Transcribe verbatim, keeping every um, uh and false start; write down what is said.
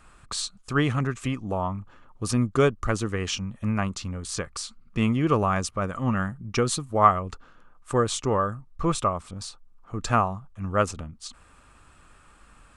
three hundred feet long, was in good preservation in nineteen oh six, being utilized by the owner, Joseph Wild, for a store, post office, hotel, and residence.